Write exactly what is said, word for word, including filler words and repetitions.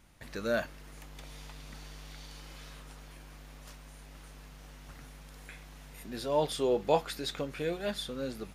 Back to there. It is also boxed, this computer, so there's the